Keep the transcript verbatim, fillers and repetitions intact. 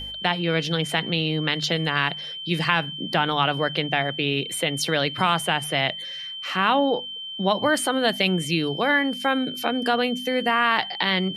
that you originally sent me, you mentioned that you have done a lot of work in therapy since to really process it. How, what were some of the things you learned from, from going through that? And